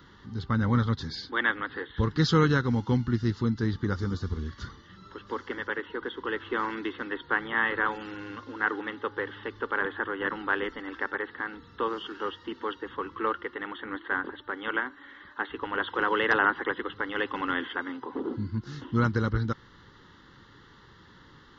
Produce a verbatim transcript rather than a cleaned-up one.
de España. Buenas noches. Buenas noches. ¿Por qué Sorolla como cómplice y fuente de inspiración de este proyecto? Pues porque me pareció que su colección Visión de España era un, un argumento perfecto para desarrollar un ballet en el que aparezcan todos los tipos de folclore que tenemos en nuestra danza española, así como la escuela bolera, la danza clásico española y, como no, el flamenco. Uh-huh. Durante la presentación